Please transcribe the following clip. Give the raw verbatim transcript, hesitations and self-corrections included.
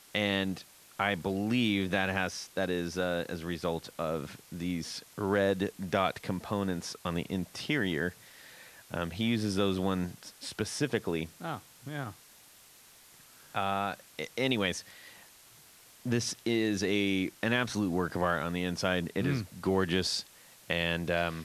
and I believe that has that is uh, as a result of these red dot components on the interior. Um, he uses those ones specifically. Oh, yeah. Uh, anyways, this is a an absolute work of art on the inside. It mm. is gorgeous, and um,